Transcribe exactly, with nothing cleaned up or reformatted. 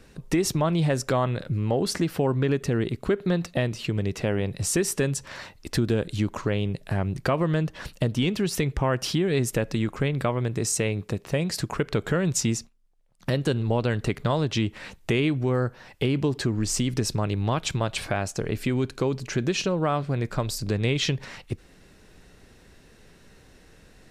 This money has gone mostly for military equipment and humanitarian assistance to the Ukraine um, government. And the interesting part here is that the Ukraine government is saying that thanks to cryptocurrencies and the modern technology, they were able to receive this money much, much faster. If you would go the traditional route when it comes to donation, it